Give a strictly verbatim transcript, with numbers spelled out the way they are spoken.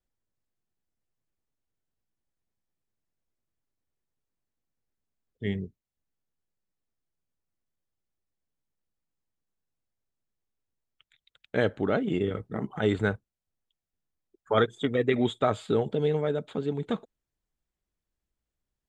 Sim. É, por aí, é pra mais, né? Fora que se tiver degustação, também não vai dar pra fazer muita coisa.